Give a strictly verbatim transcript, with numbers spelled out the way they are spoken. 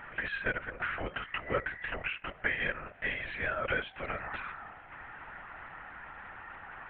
We serving food to what it used to be an Asian restaurant.